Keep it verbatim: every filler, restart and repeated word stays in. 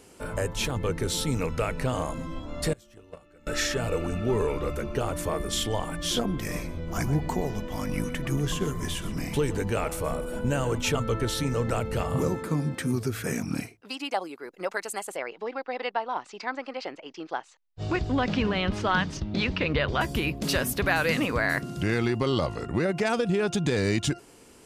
at Chumba Casino dot com. Test your luck in the shadowy world of The Godfather slot. Someday, I will call upon you to do a service for me. Play The Godfather, now at Chumba Casino dot com. Welcome to the family. V G W Group. No purchase necessary. Void where prohibited by law. See terms and conditions. eighteen plus. With Lucky Land Slots, you can get lucky just about anywhere. Dearly beloved, we are gathered here today to...